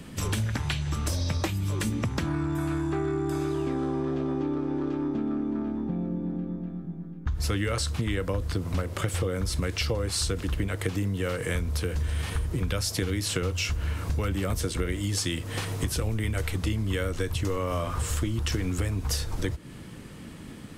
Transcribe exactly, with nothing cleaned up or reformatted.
So you asked me about uh, my preference, my choice uh, between academia and uh, industrial research. Well, the answer is very easy. It's only in academia that you are free to invent the